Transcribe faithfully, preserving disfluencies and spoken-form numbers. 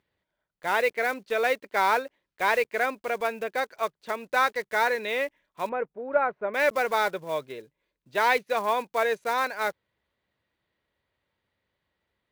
कार्यक्रम चलैत काल कार्यक्रम प्रबंधकक अक्षमताक कारणेँ हमर पूरा समय बर्बाद भऽ गेल, जाहिसँ हम परेशान आ